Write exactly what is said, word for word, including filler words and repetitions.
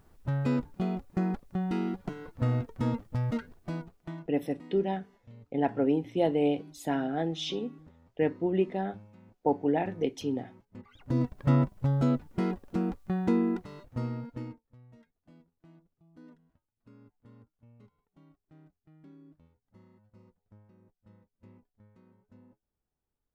Prefectura en la provincia de Shaanxi, República Popular de China.